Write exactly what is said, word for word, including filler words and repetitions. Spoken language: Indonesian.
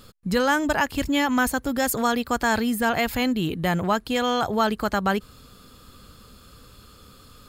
Jelang berakhirnya masa tugas Wali Kota Rizal Effendi dan Wakil Wali Kota Balikpapan